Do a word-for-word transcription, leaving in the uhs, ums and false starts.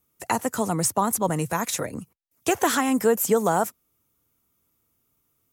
ethical and responsible manufacturing. Get the high-end goods you'll love